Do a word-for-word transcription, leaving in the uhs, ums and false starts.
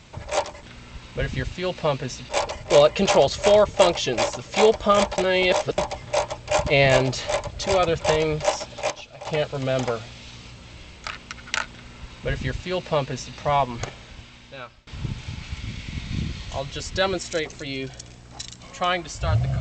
But if your fuel pump is, well, it controls four functions: the fuel pump knife and two other things which I can't remember. But if your fuel pump is the problem, now I'll just demonstrate for you trying to start the car.